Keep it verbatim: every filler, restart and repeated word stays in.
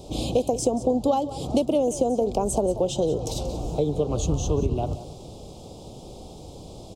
esta acción puntual de prevención del cáncer de cuello de útero. ¿Hay información sobre la